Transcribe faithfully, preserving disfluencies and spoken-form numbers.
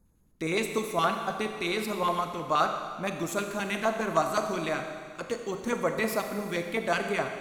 ਤੇਜ਼ ਤੂਫਾਨ ਅਤੇ ਤੇਜ਼ ਹਵਾਵਾਂ ਤੋਂ ਬਾਅਦ ਮੈਂ ਗੁਸਲਖ਼ਾਨੇ ਦਾ ਦਰਵਾਜ਼ਾ ਖੋਲ੍ਹਿਆ ਅਤੇ ਉੱਥੇ ਵੱਡੇ ਸੱਪ ਨੂੰ ਵੇਖ ਕੇ ਡਰ ਗਿਆ।